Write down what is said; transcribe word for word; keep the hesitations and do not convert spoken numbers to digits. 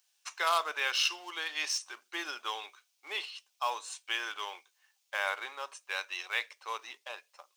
Aufgabe der Schule ist Bildung, nicht Ausbildung, erinnert der Direktor die Eltern.